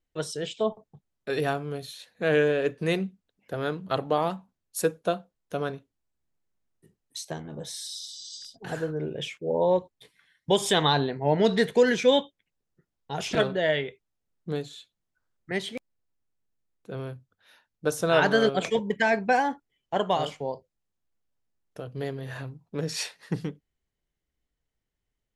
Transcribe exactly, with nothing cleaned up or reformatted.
بس قشطة. يا عم ماشي، اه اتنين، تمام، أربعة، ستة، تمانية. استنى بس، عدد الأشواط. بص يا معلم، هو مدة كل شوط عشر اه دقايق ماشي. ماشي. تمام. بس أنا عدد ما... الأشواط بتاعك بقى أربع اه أشواط. طيب مية مية يا عم، ماشي.